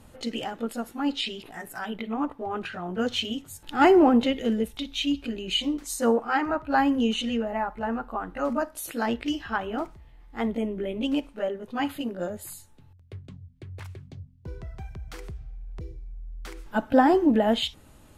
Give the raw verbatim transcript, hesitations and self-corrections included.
to the apples of my cheek, as I do not want rounder cheeks. I wanted a lifted cheek illusion, so I'm applying usually where I apply my contour, but slightly higher, and then blending it well with my fingers. Applying blush.